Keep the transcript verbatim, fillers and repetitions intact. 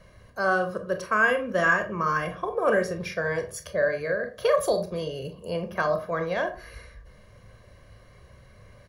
of the time that my homeowner's insurance carrier canceled me in California.